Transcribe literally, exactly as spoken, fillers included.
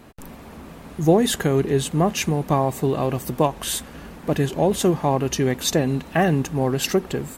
Voice code is much more powerful out of the box, but is also harder to extend and more restrictive.